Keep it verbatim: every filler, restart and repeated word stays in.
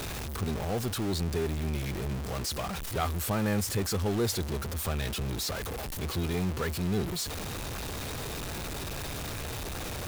putting all the tools and data you need in one spot. Yahoo Finance takes a holistic look at the financial news cycle, including breaking news,